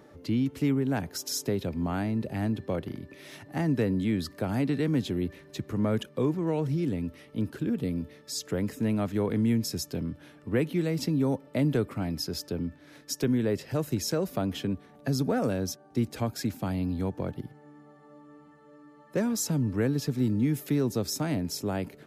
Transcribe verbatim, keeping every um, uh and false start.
deeply relaxed state of mind and body, and then use guided imagery to promote overall healing, including strengthening of your immune system, regulating your endocrine system, stimulate healthy cell function, as well as detoxifying your body. There are some relatively new fields of science like